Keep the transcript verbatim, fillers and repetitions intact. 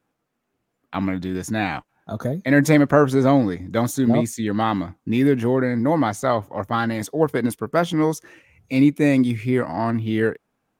I'm going to do this now. Okay. Entertainment purposes only. Don't sue nope. me, sue your mama. Neither Jordan nor myself are finance or fitness professionals. Anything you hear on here